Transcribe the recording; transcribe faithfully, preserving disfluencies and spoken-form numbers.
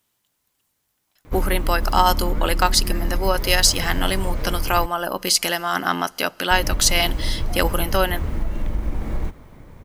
Uhrin poika Aatu oli kaksikymmentävuotias ja hän oli muuttanut Raumalle opiskelemaan ammattioppilaitokseen ja uhrin toinen